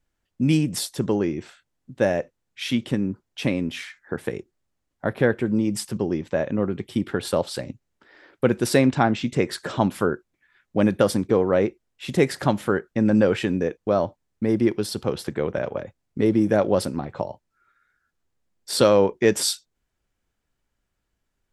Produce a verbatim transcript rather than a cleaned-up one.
needs to believe that she can change her fate. Our character needs to believe that in order to keep herself sane. But at the same time, she takes comfort when it doesn't go right. She takes comfort in the notion that, well, maybe it was supposed to go that way. Maybe that wasn't my call. So it's